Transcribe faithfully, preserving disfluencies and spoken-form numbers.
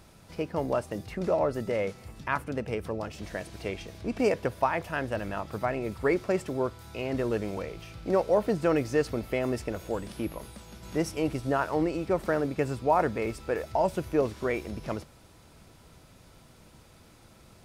take home less than two dollars a day after they pay for lunch and transportation. We pay up to five times that amount, providing a great place to work and a living wage. You know, orphans don't exist when families can afford to keep them. This ink is not only eco-friendly because it's water-based, but it also feels great and becomes